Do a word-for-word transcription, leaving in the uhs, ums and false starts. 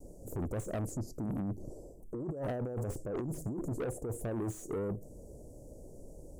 fängt das an zu stinken. Oder aber, was bei uns wirklich oft der Fall ist, äh,